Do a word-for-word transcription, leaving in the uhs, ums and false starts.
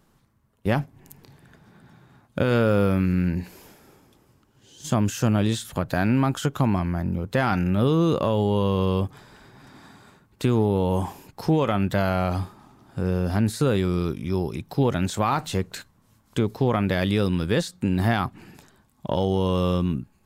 Ja. Øhm, som journalist fra Danmark, så kommer man jo derned, og øh, det er jo kurderne, der... Øh, han sidder jo, jo i kurdernes varetægt. Det er jo kurderne, der er allieret med Vesten her, og... Øh,